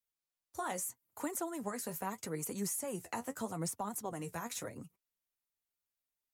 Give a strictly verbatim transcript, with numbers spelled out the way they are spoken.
Plus, Quince only works with factories that use safe, ethical, and responsible manufacturing.